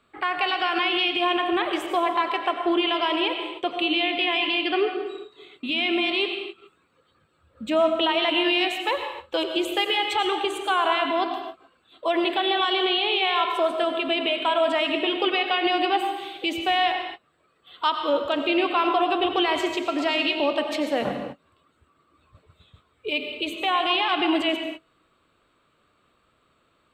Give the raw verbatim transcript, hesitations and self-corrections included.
हटा के लगाना है, ये ध्यान रखना, इसको हटा के तब पूरी लगानी है तो क्लियरिटी आएगी एकदम। ये मेरी जो प्लाई लगी हुई है इस पर, तो इससे भी अच्छा लुक इसका आ रहा है बहुत, और निकलने वाली नहीं है। ये आप सोचते हो कि भाई बेकार हो जाएगी, बिल्कुल बेकार नहीं होगी, बस इस पर आप कंटिन्यू काम करोगे बिल्कुल ऐसे चिपक जाएगी बहुत अच्छे से। एक इस पे आ गई है, अभी मुझे